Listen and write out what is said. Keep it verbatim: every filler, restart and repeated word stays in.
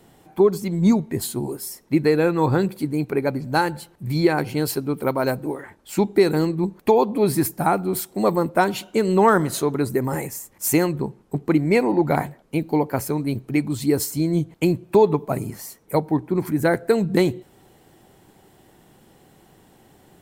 quatorze mil pessoas, liderando o ranking de empregabilidade via Agência do Trabalhador, superando todos os estados com uma vantagem enorme sobre os demais, sendo o primeiro lugar em colocação de empregos via Cine em todo o país. É oportuno frisar também